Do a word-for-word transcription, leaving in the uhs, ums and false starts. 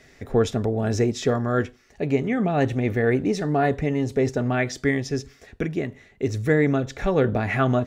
Course number one is H T R merge. Again, your mileage may vary. These are my opinions based on my experiences, but again, it's very much colored by how much